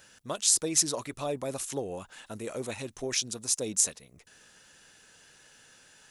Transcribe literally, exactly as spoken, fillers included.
Much space is occupied by the floor and the overhead portions of the stage setting.